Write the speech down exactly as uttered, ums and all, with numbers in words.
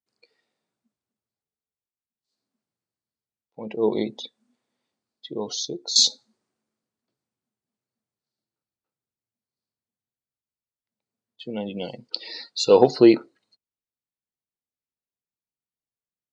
zero point zero eight to zero point zero six. two ninety-nine. So hopefully